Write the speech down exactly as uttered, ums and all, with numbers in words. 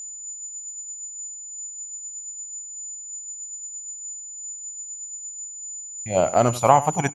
هي انا بصراحه فتره